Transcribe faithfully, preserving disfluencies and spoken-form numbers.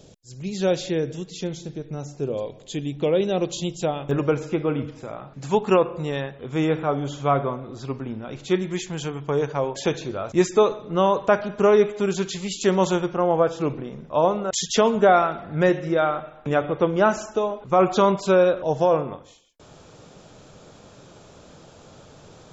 Zbliża się dwa tysiące piętnasty rok, czyli kolejna rocznica lubelskiego lipca. Dwukrotnie wyjechał już wagon z Lublina i chcielibyśmy, żeby pojechał trzeci raz. Jest to no, taki projekt, który rzeczywiście może wypromować Lublin. On przyciąga media jako to miasto walczące o wolność.